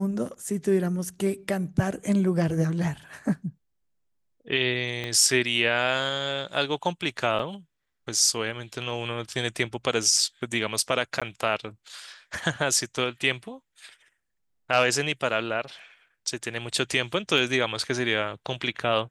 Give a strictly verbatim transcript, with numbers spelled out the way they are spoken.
mundo si tuviéramos que cantar en lugar de hablar? Eh, sería algo complicado, pues obviamente no, uno no tiene tiempo para, es- pues, digamos, para cantar así todo el tiempo, a veces ni para hablar, se tiene mucho tiempo, entonces digamos que sería complicado.